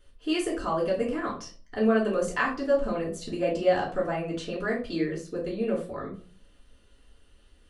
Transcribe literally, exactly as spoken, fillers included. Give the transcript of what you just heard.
He is a colleague of the Count, and one of the most active opponents to the idea of providing the Chamber of Peers with a uniform.